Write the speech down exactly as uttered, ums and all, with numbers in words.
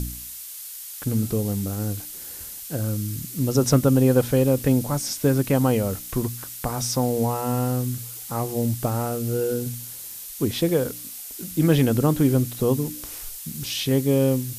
que não me estou a lembrar. Um, mas a de Santa Maria da Feira tenho quase certeza que é a maior, porque passam lá à vontade. Ui, chega, imagina, durante o evento todo chega